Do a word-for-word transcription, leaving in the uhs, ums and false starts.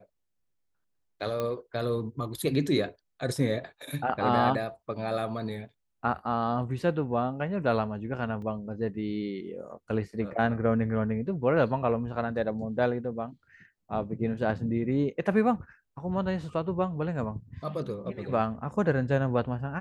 Kalau kalau bagus kayak gitu ya harusnya ya. Ah, Kalau udah ada ah, pengalaman ya. ah, ah, bisa tuh bang. Kayaknya udah lama juga karena bang kerja di eh, kelistrikan, Heeh. grounding grounding itu boleh lah bang kalau misalkan nanti ada modal gitu bang. Ah, bikin usaha sendiri. Eh tapi bang, aku mau tanya sesuatu bang, boleh nggak bang? Apa tuh? Apa Ini tuh? bang, aku ada rencana buat masang